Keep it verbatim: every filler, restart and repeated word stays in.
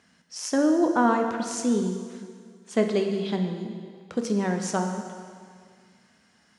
"So I perceive," said Lady Henry, putting her aside.